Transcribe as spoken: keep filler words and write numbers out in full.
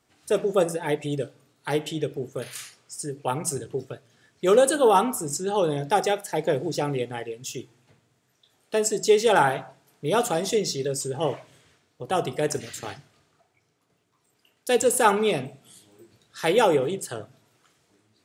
这部分是 I P 的 I P 的部分是网址的部分。有了这个网址之后呢，大家才可以互相连来连去。但是接下来你要传讯息的时候，我到底该怎么传？在这上面还要有一层